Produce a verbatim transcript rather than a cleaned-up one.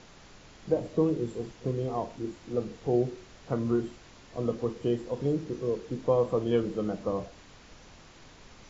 Blackstone is coming out with Lempo Cambridge on the purchase, according to uh, people familiar with the matter.